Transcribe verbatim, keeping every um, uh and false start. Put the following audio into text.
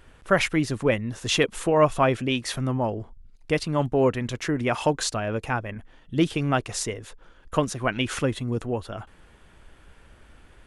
Fresh breeze of wind, the ship four or five leagues from the mole, getting on board into truly a hog-sty of a cabin, leaking like a sieve, consequently floating with water.